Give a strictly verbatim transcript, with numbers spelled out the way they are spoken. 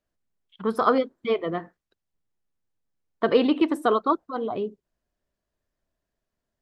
رز ابيض ساده ده. طب ايه ليكي في السلطات ولا ايه؟